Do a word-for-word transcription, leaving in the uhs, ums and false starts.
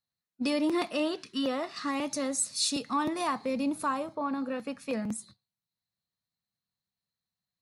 During her eight-year hiatus, she only appeared in five pornographic films.